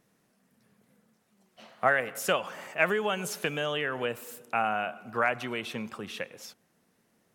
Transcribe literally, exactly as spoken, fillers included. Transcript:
All right, so everyone's familiar with uh, graduation cliches.